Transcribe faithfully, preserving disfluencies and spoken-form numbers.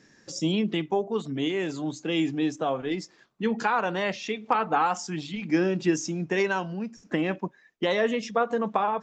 Sim, tem poucos meses, uns três meses talvez, e um cara, né, cheio de pedaço, gigante, assim, treina há muito tempo, e aí a gente batendo papo,